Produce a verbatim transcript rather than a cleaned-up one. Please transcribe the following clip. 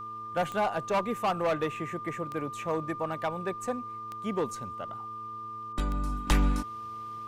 রাশনা, Toggi fun ওয়ার্ল্ডে শিশু কিশোরদের উৎসাহ উদ্দীপনা কেমন দেখছেন, কি বলছেন তারা?